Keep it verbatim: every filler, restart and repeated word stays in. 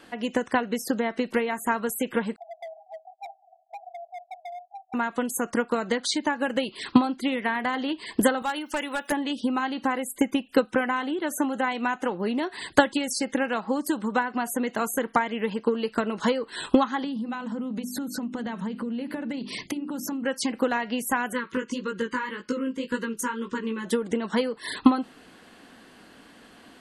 लागि तत्काल विश्वव्यापी प्रयास आवश्यक रहेको समापन सत्रको अध्यक्षता गर्दै मन्त्री राणाले जलवायु परिवर्तनले हिमाली पारिस्थितिक प्रणाली र समुदाय मात्र होइन तटीय क्षेत्र र होचो भूभागमा समेत असर पारिरहेको उल्लेख गर्नुभयो। उहाँले हिमालहरू विश्व सम्पदा भएको उल्लेख गर्दै तिनको संरक्षणको लागि साझा प्रतिबद्धता र तुरुन्तै कदम चाल्नुपर्नेमा जोड़ दिनुभयो।